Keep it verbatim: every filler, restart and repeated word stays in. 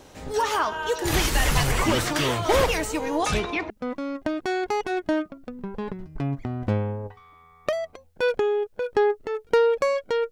Wow, you completed that event quickly. Here's your reward. Take your...